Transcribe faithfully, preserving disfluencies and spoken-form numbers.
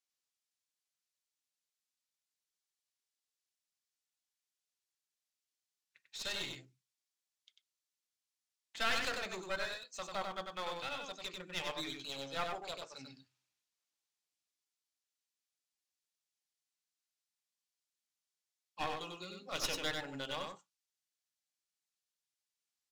सही है, ट्राई करने के ऊपर है, सबका अपना अपना होता है, सबकी अपनी अपनी हॉबी होती है। आपको क्या पसंद है? आउटडोर, अच्छा बैडमिंटन। और